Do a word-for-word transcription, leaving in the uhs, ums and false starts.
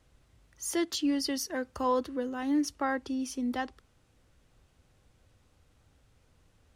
Such users are called reliance parties in that